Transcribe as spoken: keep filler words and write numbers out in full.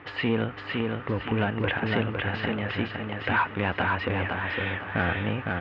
Sil, sil, dua bulan berhasil, berhasilnya sih tak kelihatan hasilnya. Nah ini